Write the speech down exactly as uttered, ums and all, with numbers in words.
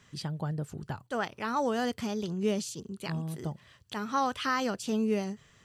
相关的辅导。对，然后我又可以领月薪这样子、哦、然后他有签约，